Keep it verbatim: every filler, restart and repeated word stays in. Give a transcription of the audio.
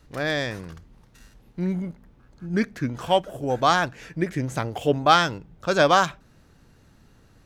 แม่งนึกถึงครอบครัวบ้างนึกถึงสังคมบ้างเข้าใจป่ะ